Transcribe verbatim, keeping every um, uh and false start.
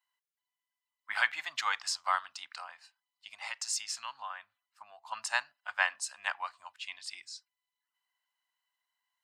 We hope you've enjoyed this environment deep dive. You can head to C S U N online for more content, events, and networking opportunities.